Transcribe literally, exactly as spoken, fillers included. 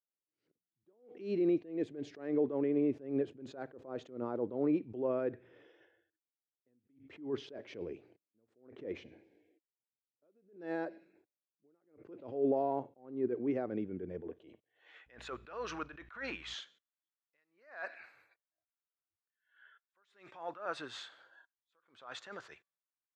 Don't eat anything that's been strangled. Don't eat anything that's been sacrificed to an idol. Don't eat blood. And be pure sexually. No fornication. Other than that, we're not going to put the whole law on you that we haven't even been able to keep. And so those were the decrees. And yet, first thing Paul does is circumcise Timothy.